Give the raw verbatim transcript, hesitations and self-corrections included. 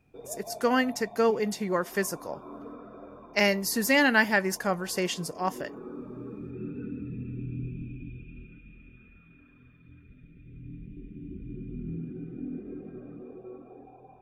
It's going to go into your physical. And Suzanne and I have these conversations often.